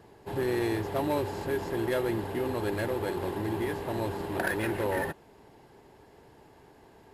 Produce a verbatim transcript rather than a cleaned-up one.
Eh, estamos, es el día veintiuno de enero del dos mil diez, estamos manteniendo